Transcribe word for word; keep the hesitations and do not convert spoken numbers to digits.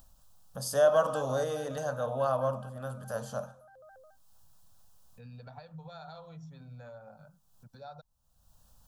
بس هي برضو ايه ليها جوها، برضو في ناس بتعشقها. اللي بحبه بقى قوي في ال- في البتاع ده،